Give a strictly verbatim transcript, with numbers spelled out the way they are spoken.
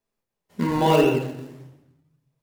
Moll